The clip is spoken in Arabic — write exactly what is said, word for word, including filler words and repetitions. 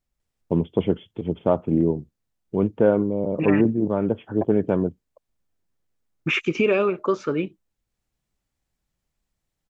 خمستاشر ستاشر ساعة في اليوم، وانت اوريدي يعني ما عندكش حاجة تانية تعملها. مش كتير قوي القصة دي.